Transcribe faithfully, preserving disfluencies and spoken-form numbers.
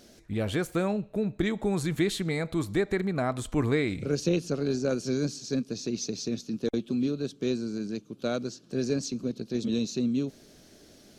E a gestão cumpriu com os investimentos determinados por lei. Receitas realizadas trezentos e sessenta e seis mil seiscentos e trinta e oito mil, despesas executadas trezentos e cinquenta e três milhões e cem mil.